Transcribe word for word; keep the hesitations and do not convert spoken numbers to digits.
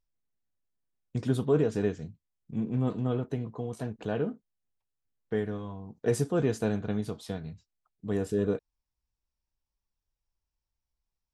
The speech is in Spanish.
Incluso podría ser ese. No, no lo tengo como tan claro, pero ese podría estar entre mis opciones. Voy a hacer,